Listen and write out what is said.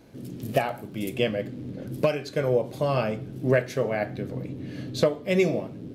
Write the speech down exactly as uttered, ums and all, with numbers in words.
that would be a gimmick, but it's going to apply retroactively. So anyone